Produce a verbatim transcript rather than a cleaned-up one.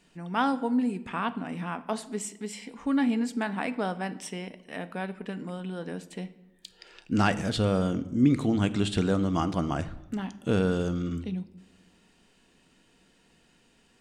Nogle meget rummelige partnere, I har. Også hvis, hvis hun og hendes mand har ikke været vant til at gøre det på den måde, lyder det også til. Nej, altså min kone har ikke lyst til at lave noget med andre end mig. Nej, øhm, endnu.